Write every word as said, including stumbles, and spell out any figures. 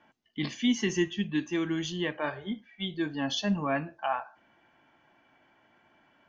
Il fit ses études de théologie à Paris puis devient chanoine à.